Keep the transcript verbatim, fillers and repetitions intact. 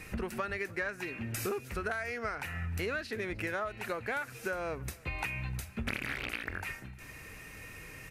תרופה נגד גזים. אופס, תודה אמא. אמא שלי מכירה אותי כל כך טוב.